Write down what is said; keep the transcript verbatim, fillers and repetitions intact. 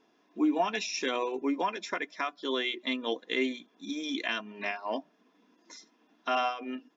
we want to show, we want to try to calculate angle A E M now. Um,